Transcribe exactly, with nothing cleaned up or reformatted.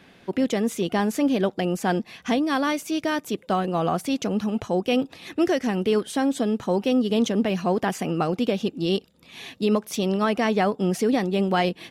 標準時間星期六凌晨喺阿拉斯加接待俄羅斯總統普京。咁佢強調，相信普京已經準備好達成某啲嘅協議。而目前外界有唔少人認為